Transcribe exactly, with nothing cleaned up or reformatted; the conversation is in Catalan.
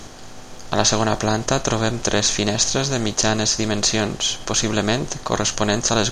A la segona planta trobem tres finestres de mitjanes dimensions, possiblement corresponents a les golfes.